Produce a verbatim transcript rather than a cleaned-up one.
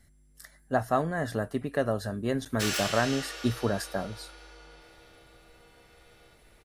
La fauna és la típica dels ambients mediterranis i forestals.